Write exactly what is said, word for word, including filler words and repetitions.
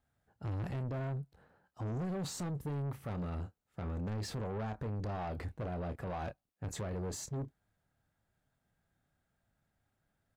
Uh, and uh, a little something from a from a nice little rapping dog that I like a lot. That's right, it was Snoop